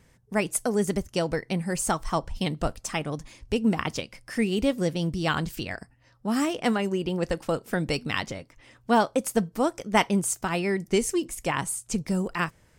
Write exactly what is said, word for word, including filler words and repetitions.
writes Elizabeth Gilbert in her self-help handbook titled Big Magic, Creative Living Beyond Fear. Why am I leading with a quote from Big Magic? Well, it's the book that inspired this week's guest to go after